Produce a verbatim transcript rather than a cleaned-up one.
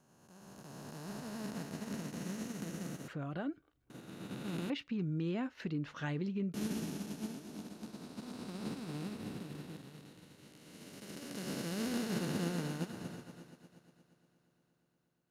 fördern, zum Beispiel mehr für den Freiwilligendienst.